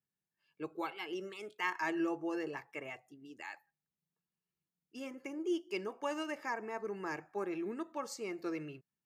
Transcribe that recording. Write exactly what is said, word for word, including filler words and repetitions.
lo cual alimenta al lobo de la creatividad. Y entendí que no puedo dejarme abrumar por el uno por ciento de mi